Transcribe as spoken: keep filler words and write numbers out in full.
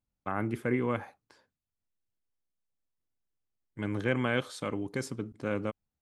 عندي فريق واحد من غير ما يخسر وكسب الدوري.